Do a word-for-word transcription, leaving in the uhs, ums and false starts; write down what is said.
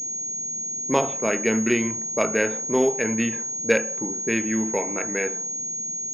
Much like gambling, but there's no Andy's dad to save you from nightmares.